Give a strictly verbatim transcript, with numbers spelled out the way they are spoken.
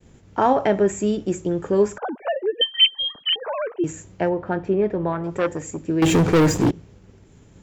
Our embassy is in close contact and will continue to monitor the situation closely.